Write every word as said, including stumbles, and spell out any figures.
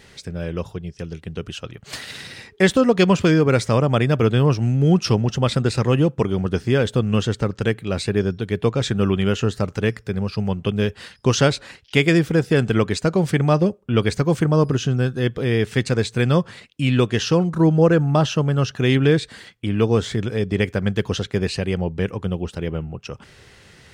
escena del ojo inicial del quinto episodio. Esto es lo que hemos podido ver hasta ahora, Marina, pero tenemos mucho, mucho más en desarrollo, porque como os decía, esto no es Star Trek la serie de, que toca, sino el universo de Star Trek. Tenemos un montón de cosas que hay que diferenciar entre lo que está confirmado, lo que está confirmado pero sin eh, eh, fecha de estreno, y lo que son rumores más o menos creíbles, y luego eh, directamente cosas que desearíamos ver o que nos gustaría ver mucho.